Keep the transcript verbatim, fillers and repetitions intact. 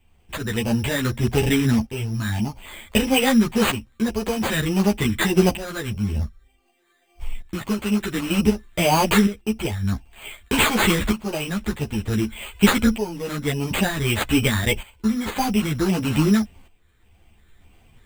dell'Evangelo più terreno e umano, regalando così la potenza rinnovatrice della parola di Dio. Il contenuto del libro è agile e piano. Esso si articola in otto capitoli che si propongono di annunciare e spiegare l'ineffabile dono divino